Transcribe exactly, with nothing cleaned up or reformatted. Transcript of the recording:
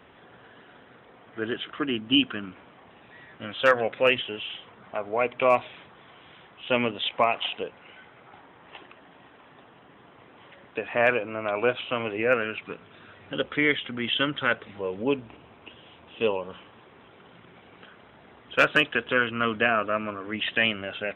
but it's pretty deep in in several places. I've wiped off some of the spots that that had it, and then I left some of the others, but it appears to be some type of a wood filler. So I think that there's no doubt I'm going to restain this after